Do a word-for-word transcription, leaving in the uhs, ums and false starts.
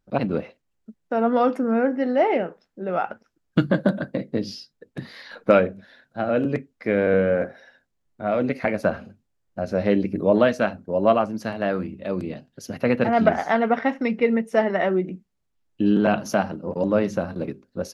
واحد واحد. طالما قلت ما يرضي الله يلا اللي بعده. ماشي. طيب هقول لك آه، هقول لك حاجة سهلة. هسهل لك والله، سهل والله العظيم، سهلة أوي أوي يعني، بس محتاجة انا ب... تركيز. انا بخاف من كلمة سهلة قوي دي. لا سهل والله، سهلة جدا، بس